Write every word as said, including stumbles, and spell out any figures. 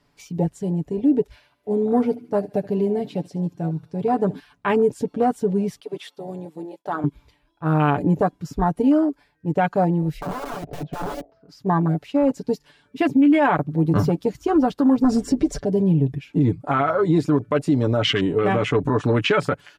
себя ценит и любит, он может так, так или иначе оценить того, кто рядом, а не цепляться, выискивать, что у него не там. А, не так посмотрел, не такая у него фигура, с мамой общается. То есть сейчас миллиард будет а. всяких тем, за что можно зацепиться, когда не любишь. Ирина, а если вот по теме нашей, да. нашего прошлого часа,